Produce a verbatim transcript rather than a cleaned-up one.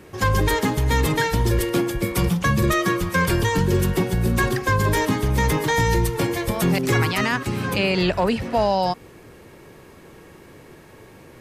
Esta mañana el obispo